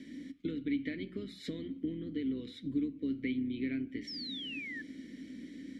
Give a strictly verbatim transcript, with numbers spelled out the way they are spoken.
Los británicos son uno de los grupos de inmigrantes.